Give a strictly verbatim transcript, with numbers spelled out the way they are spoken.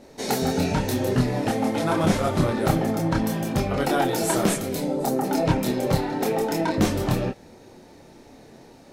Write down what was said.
Abendani sasa.